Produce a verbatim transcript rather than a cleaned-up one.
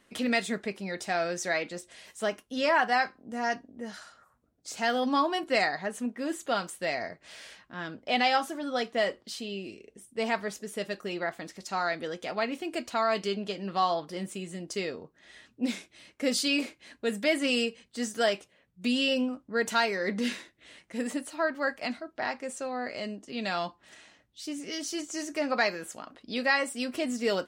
I can imagine her picking her toes, right? Just, it's like, yeah, that, that, ugh, just had a little moment there, had some goosebumps there. Um, and I also really like that she, they have her specifically reference Katara and be like, yeah, why do you think Katara didn't get involved in season two? Because she was busy just like being retired because it's hard work and her back is sore and, you know, she's, she's just gonna go back to the swamp. You guys, you kids deal with